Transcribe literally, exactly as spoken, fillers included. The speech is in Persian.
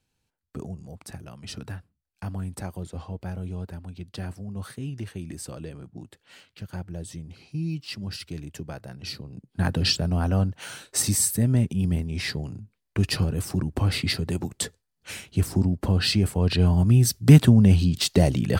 به اون مبتلا می شدن. اما این تقاضاها برای آدمای جوون و خیلی خیلی سالم بود که قبل از این هیچ مشکلی تو بدنشون نداشتن و الان سیستم ایمنیشون دچار فروپاشی شده بود. یه فروپاشی فاجعه آمیز بدون هیچ دلیل